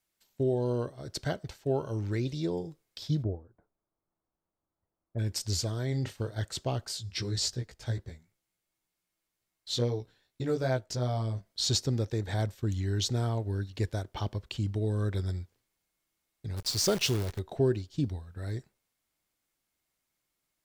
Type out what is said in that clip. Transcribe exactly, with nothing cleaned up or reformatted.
for, it's a patent for a radial keyboard. And it's designed for Xbox joystick typing. So, you know that uh, system that they've had for years now where you get that pop-up keyboard and then, you know, it's essentially like a QWERTY keyboard, right?